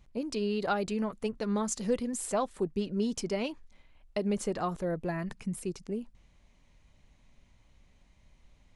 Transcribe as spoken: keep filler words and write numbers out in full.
"Indeed, I do not think that Master Hood himself would beat me today," admitted Arthur à Bland conceitedly.